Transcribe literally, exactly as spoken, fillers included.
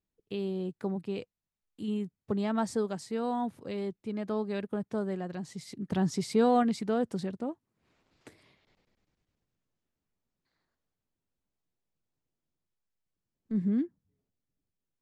eh, como que y ponía más educación, fu- eh, tiene todo que ver con esto de la transici- transiciones y todo esto, ¿cierto? Ujú.